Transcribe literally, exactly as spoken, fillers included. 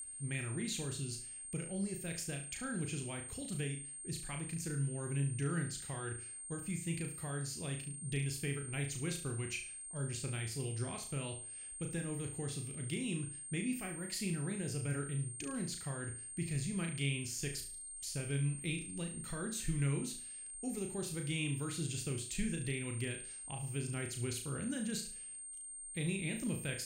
mana resources, but it only affects that turn, which is why Cultivate is probably considered more of an endurance card. Or if you think of cards like Dana's favorite Night's Whisper, which are just a nice little draw spell, but then over the course of a game, maybe Phyrexian Arena is a better endurance card because you might gain six, seven, eight cards, who knows, over the course of a game versus just those two that Dana would get off of his Night's Whisper. And then just any Anthem effects